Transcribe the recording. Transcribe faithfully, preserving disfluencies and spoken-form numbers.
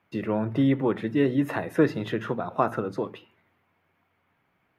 其中第一部直接以彩色形式出版画册的作品。